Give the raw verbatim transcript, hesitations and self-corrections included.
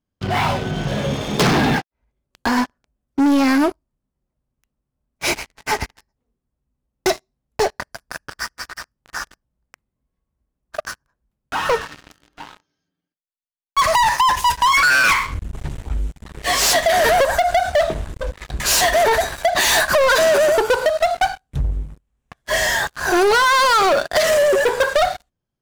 Uh, meow?